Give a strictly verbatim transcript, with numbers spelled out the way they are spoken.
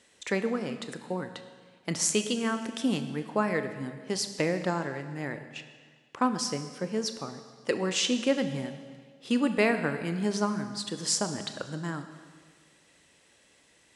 straightway to the court, and seeking out the king required of him his fair daughter in marriage, promising for his part that were she given him, he would bear her in his arms to the summit of the mount.